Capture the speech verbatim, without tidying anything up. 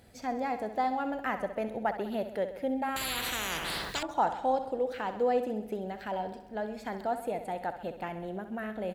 ฉันอยากจะแจ้งว่ามันอาจจะเป็นอุบัติเหตุเกิดขึ้นได้ค่ะต้องขอโทษคุณลูกค้าด้วยจริงๆนะคะแล้วแล้วดิฉันก็เสียใจกับเหตุการณ์นี้มากๆเลย